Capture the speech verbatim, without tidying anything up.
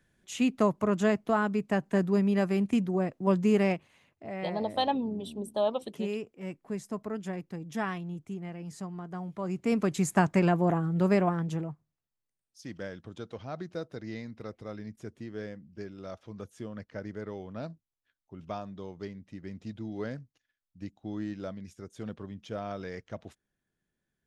cito progetto Habitat duemilaventidue, vuol dire يعني انا فعلا مش eh, مستوعبة فكرته. che eh, questo progetto è già in itinere, insomma, da un po' di tempo e ci state lavorando, vero Angelo? Sì, beh, il progetto Habitat rientra tra le iniziative della Fondazione Cari Verona, col bando venti ventidue, di cui l'amministrazione provinciale è capofila